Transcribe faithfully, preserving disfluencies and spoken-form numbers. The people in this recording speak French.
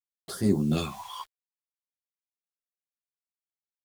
au nord.